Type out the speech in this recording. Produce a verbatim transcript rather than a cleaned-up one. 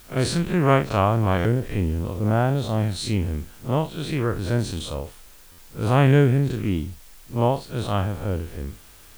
I simply write down my own opinion of the man as I have seen him, not as he represents himself, as I know him to be, not as I have heard of him.